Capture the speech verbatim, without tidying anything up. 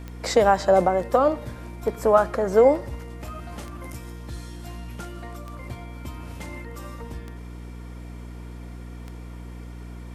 קשירה של הבריטון בצורה כזו.